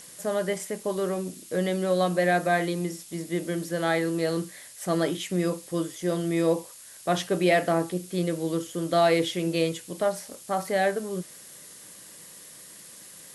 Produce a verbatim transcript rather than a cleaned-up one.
Sana destek olurum. Önemli olan beraberliğimiz. Biz birbirimizden ayrılmayalım. Sana iş mi yok, pozisyon mu yok? Başka bir yerde hak ettiğini bulursun. Daha yaşın genç. Bu tarz tavsiyelerde bulun.